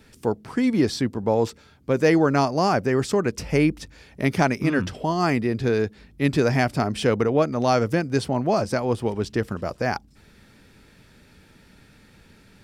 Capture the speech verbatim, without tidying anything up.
for previous Super Bowls, but they were not live. They were sort of taped and kind of mm. intertwined into into the halftime show, but it wasn't a live event. This one was. That was what was different about that.